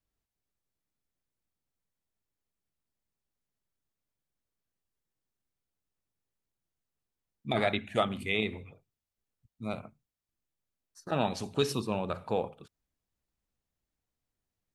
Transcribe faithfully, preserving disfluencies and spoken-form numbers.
magari più amichevole. Eh. No, no, su questo sono d'accordo.